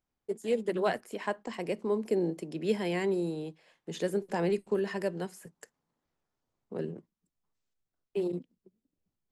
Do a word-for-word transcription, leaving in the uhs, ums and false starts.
كتير دلوقتي حتى حاجات ممكن تجيبيها يعني، مش لازم تعملي كل حاجة بنفسك. ولا ايه؟